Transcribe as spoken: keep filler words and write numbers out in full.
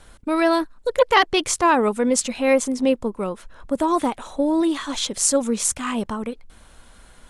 Marilla, look at that big star over Mister Harrison's maple grove, with all that holy hush of silvery sky about it.